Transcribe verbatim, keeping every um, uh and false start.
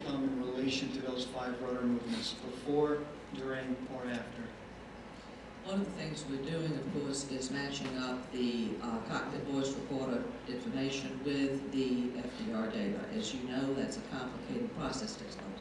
um, in relation to those five rudder movements, before, during, or after? One of the things we're doing, of course, is matching up the uh, cockpit voice recorder information with the F D R data. As you know, that's a complicated process. It takes a lot